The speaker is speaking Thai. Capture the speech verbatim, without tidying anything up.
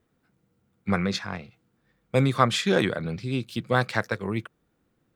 มันไม่ใช่มันมีความเชื่ออยู่อันหนึ่งที่คิดว่า category